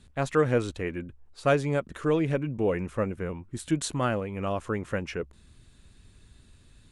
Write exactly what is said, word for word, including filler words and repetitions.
Astro hesitated, sizing up the curly-headed boy in front of him, who stood smiling and offering friendship.